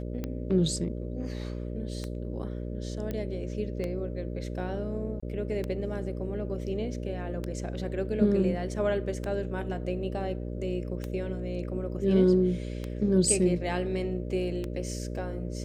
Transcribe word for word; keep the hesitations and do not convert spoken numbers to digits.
No sé. Uf, no, s- buah, no sabría qué decirte, ¿eh? Porque el pescado creo que depende más de cómo lo cocines que a lo que sa- O sea, creo que lo que le Mm, da el sabor al pescado es más la técnica de, de cocción o de cómo lo ya, cocines no que que sé. realmente el pescado en sí.